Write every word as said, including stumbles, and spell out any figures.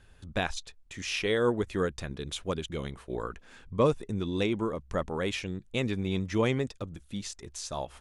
Best to share with your attendants what is going forward, both in the labor of preparation and in the enjoyment of the feast itself.